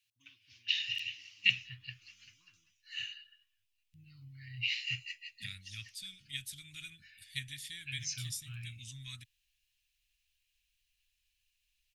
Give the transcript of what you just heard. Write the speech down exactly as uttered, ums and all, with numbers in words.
No way. Yani yaptığım yatırımların hedefi benim kesinlikle uzun vadeli